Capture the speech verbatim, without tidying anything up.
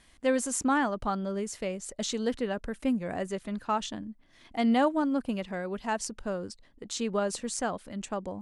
There was a smile upon Lily's face as she lifted up her finger as if in caution, and no one looking at her would have supposed that she was herself in trouble.